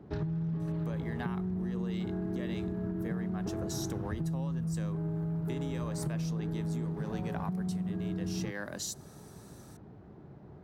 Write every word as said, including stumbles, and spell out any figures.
but you're not really getting very much of a story told. And so video especially gives you a really good opportunity to share a story